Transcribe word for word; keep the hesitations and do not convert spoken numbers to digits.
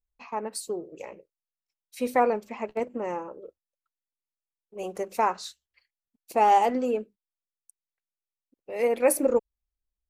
نفسه يعني في فعلا في حاجات ما ما تنفعش. فقال لي الرسم